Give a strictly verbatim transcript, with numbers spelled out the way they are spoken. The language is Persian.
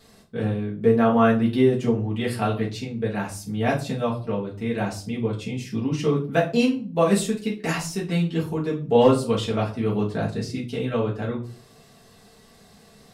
به نمایندگی جمهوری خلق چین به رسمیت شناخت، رابطه رسمی با چین شروع شد و این باعث شد که دست دنگ خورده باز باشه وقتی به قدرت رسید که این رابطه رو